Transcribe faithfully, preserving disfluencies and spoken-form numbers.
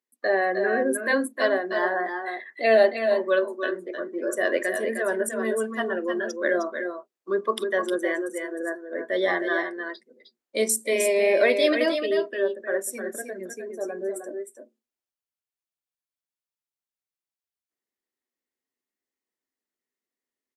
Uh, no me gusta, gusta para nada. De verdad, concuerdo totalmente contigo. O sea, de canciones de banda sí me gustan algunas, pero, pero muy poquitas los de antes, de verdad. Ahorita ya nada, nada que ver. Este, este ahorita ya me tengo que ir, pero te parece si en otra canción seguimos hablando de esto. De esto.